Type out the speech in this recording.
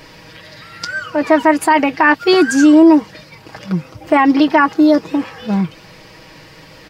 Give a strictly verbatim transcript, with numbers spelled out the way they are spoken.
ਉੱਥੇ ਫਿਰ ਸਾਡੇ ਕਾਫੀ ਜੀ ਨੇ, ਫੈਮਿਲੀ ਕਾਫੀ ਉੱਥੇ।